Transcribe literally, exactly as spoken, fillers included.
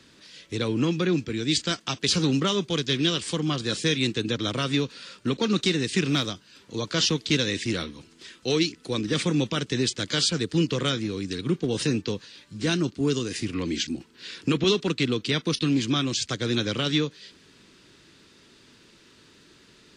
Era un hombre, un periodista, apesadumbrado por determinadas formas de hacer y entender la radio, lo cual no quiere decir nada, o acaso quiera decir algo. Hoy, cuando ya formo parte de esta casa, de Punto Radio y del Grupo Vocento, ya no puedo decir lo mismo. No puedo porque lo que ha puesto en mis manos esta cadena de radio